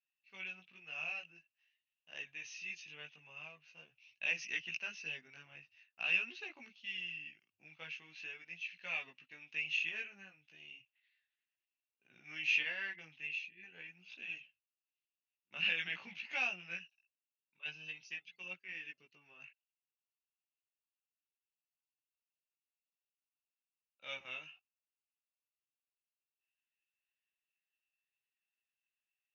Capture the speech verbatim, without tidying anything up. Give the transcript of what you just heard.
fica olhando pro nada. Aí decide se ele vai tomar água, sabe? É, é que ele tá cego, né? Mas. Aí eu não sei como que um cachorro cego identifica água, porque não tem cheiro, né? Não tem. Não enxerga, não tem cheiro, aí não sei. Mas é meio complicado, né? Mas a gente sempre coloca ele pra tomar. Aham.